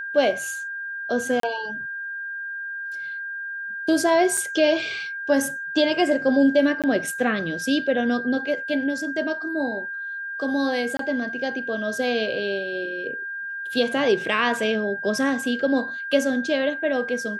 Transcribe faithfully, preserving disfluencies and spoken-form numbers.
Pues, o sea, tú sabes que, pues, tiene que ser como un tema como extraño, ¿sí? Pero no, no que, que no es un tema como, como de esa temática tipo, no sé, eh, fiesta de disfraces o cosas así como que son chéveres, pero que son